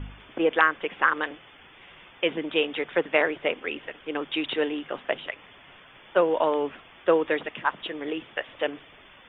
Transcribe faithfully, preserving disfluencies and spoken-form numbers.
the Atlantic salmon is endangered for the very same reason, you know, due to illegal fishing. So although there's a catch and release system,